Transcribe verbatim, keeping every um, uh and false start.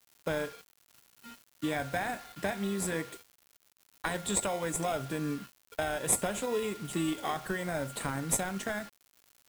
But yeah, that that music I've just always loved, and uh, especially the Ocarina of Time soundtrack.